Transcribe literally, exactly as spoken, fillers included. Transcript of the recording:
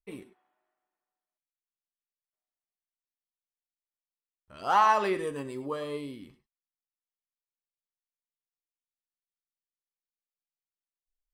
I'll eat it anyway.